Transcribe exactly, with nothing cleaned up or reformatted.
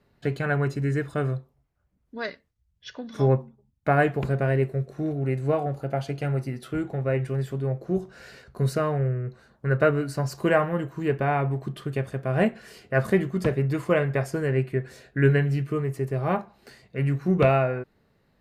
chacun la moitié des épreuves. Ouais, je comprends. Pour, pareil, pour préparer les concours ou les devoirs, on prépare chacun la moitié des trucs, on va une journée sur deux en cours. Comme ça, on on n'a pas besoin, scolairement, du coup, il n'y a pas beaucoup de trucs à préparer. Et après, du coup, ça fait deux fois la même personne avec euh, le même diplôme, et cetera. Et du coup, bah,